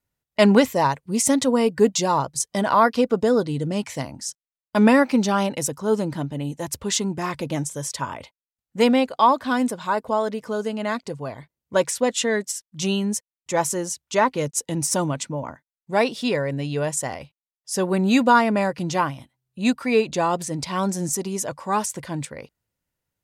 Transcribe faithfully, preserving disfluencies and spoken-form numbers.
And with that, we sent away good jobs and our capability to make things. American Giant is a clothing company that's pushing back against this tide. They make all kinds of high-quality clothing and activewear, like sweatshirts, jeans, dresses, jackets, and so much more, right here in the U S A. So when you buy American Giant, you create jobs in towns and cities across the country.